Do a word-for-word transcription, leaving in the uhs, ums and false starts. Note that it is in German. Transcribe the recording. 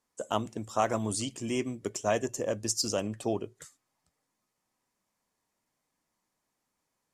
Das Amt im Prager Musikleben bekleidete er bis zu seinem Tode.